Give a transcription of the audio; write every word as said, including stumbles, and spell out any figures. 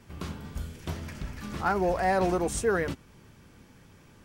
I will add a little Syrian